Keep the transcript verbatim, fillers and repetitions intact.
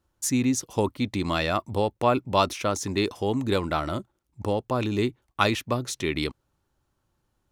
Series hockey ടീമായ Bhopal ബാദ്ഷാസിന്റെ home ഗ്രൗണ്ടാണ് ഭോപ്പാലിലെ Aishbagh stadium.